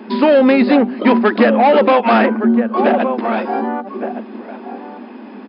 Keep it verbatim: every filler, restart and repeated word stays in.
So amazing, you'll forget all about my... Forget all about my...